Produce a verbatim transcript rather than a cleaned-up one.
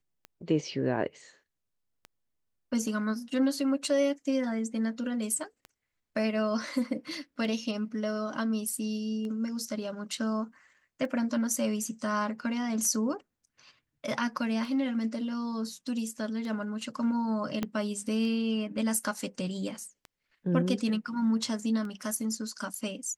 de ciudades. Pues digamos, yo no soy mucho de actividades de naturaleza, pero por ejemplo, a mí sí me gustaría mucho de pronto, no sé, visitar Corea del Sur. Eh, A Corea generalmente los turistas lo llaman mucho como el país de, de las cafeterías, porque Mm, tienen como muchas dinámicas en sus cafés.